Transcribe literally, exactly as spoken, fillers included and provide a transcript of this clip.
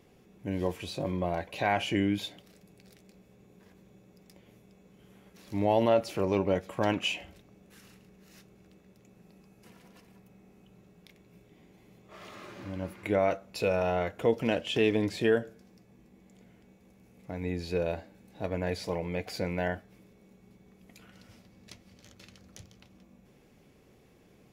I'm going to go for some uh, cashews, some walnuts for a little bit of crunch. And I've got uh, coconut shavings here. And these uh, have a nice little mix in there.